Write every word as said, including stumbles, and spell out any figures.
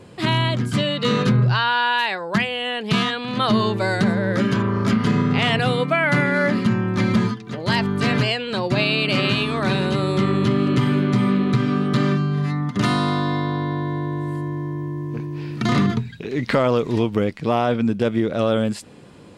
Had to do, I ran him over and over, left him in the waiting room. Carla Ulbrich, live in the W L R N